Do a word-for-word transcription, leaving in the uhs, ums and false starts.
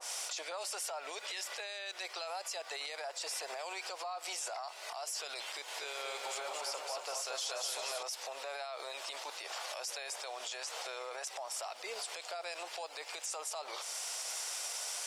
Ce vreau să salut este declarația de ieri a C S M-ului că va aviza astfel încât uh, guvernul să poată să-și asume răspunderea în timp util. Asta este un gest uh, responsabil pe care nu pot decât să-l salut.